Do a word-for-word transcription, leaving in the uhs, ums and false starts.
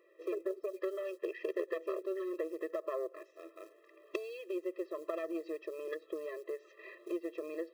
Siempre son noventa y siete tapabocas. Ajá. Y dice que son para dieciocho mil estudiantes, dieciocho mil